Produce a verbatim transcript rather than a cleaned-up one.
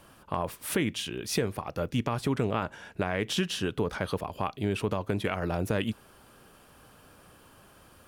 啊废止宪法的第八修正案来支持堕胎合法化。因为说到根据爱尔兰在一